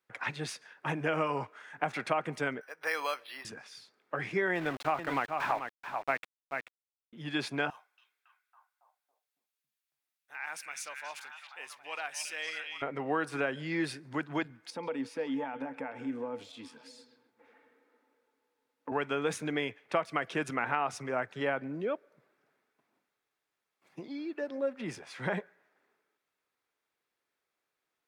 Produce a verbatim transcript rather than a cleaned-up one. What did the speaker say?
I just, I know after talking to them, they love Jesus. Or hearing them talk, I'm like, how, how, like, like, you just know. I ask myself often, is what I say, the words that I use, would, would somebody say, yeah, that guy, he loves Jesus? Or would they listen to me talk to my kids in my house and be like, yeah, nope, he doesn't love Jesus, right?